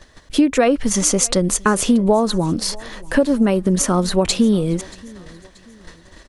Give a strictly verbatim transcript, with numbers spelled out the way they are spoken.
Hugh Draper's assistants, as he was once, could have made themselves what he is.